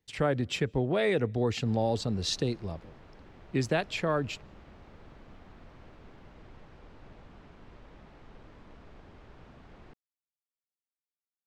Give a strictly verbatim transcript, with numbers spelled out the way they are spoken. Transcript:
tried to chip away at abortion laws on the state level. Is that charge?